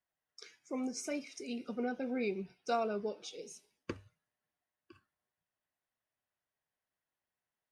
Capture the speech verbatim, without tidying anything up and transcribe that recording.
From the safety of another room, Darla watches.